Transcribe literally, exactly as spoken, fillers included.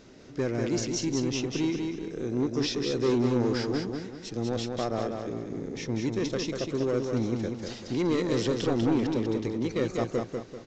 per gli siciliani Shqipëri nuk është edhe i njohur shumë, sidomos para shumë vitesh tash ka filluar të njihet. Lindja e zotron mirë këtë lloj teknike, ka